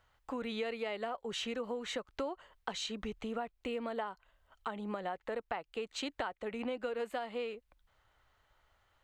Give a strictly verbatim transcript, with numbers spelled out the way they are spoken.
Courier यायला उशीर होऊ शकतो अशी भीती वाटतेय मला आणि मला तर पॅकेजची तातडीने गरज आहे.